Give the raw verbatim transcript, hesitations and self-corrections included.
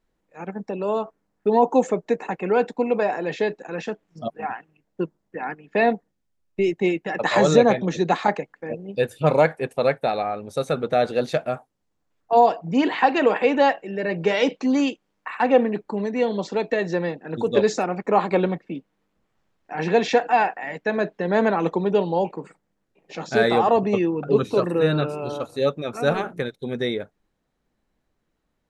عارف انت اللي هو في موقف فبتضحك، الوقت كله بقى قلاشات قلاشات آه. يعني تت- يعني فاهم، ت- ت- ت- طب اقول لك تحزنك مش انت، تضحكك، فاهمني. اتفرجت اتفرجت على المسلسل بتاع اشغال شقه؟ اه دي الحاجه الوحيده اللي رجعت لي حاجه من الكوميديا المصريه بتاعت زمان. انا كنت بالظبط. لسه على فكره راح اكلمك فيه. اشغال شقه اعتمد تماما على كوميديا المواقف، شخصيه ايوه عربي بالظبط، والدكتور والشخصيه نفس آه، الشخصيات لا لا نفسها لا. كانت كوميديه.